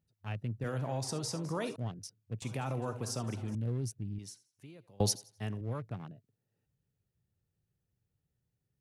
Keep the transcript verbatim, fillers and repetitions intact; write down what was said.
I think there are also some great ones, but you got to work with somebody who knows these vehicles and work on it.